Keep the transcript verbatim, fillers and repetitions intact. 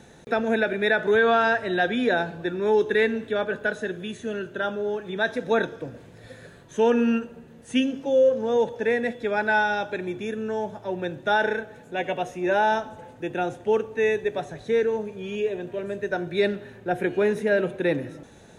Estamos en la primera prueba en la vía del nuevo tren que va a prestar servicio en el tramo Limache-Puerto. Son cinco nuevos trenes que van a permitirnos aumentar la capacidad de transporte de pasajeros y eventualmente también la frecuencia de los trenes.